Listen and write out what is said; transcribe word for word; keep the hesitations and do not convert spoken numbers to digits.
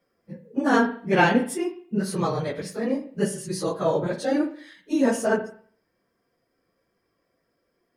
na granici, da su malo nepristojni, da se s visoka obraćaju i ja sad